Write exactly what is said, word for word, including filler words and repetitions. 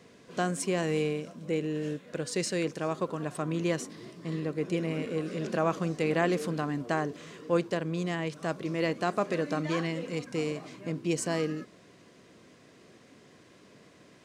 La importancia de, del proceso y el trabajo con las familias en lo que tiene el, el trabajo integral es fundamental. Hoy termina esta primera etapa, pero también este, empieza el